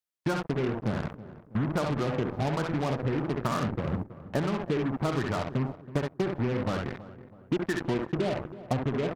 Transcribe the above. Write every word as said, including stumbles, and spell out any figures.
just the way it sounds. You tell Progressive how much you want to pay for car insurance, and they'll save you coverage options that fit your budget. Get your quote today at Progressive.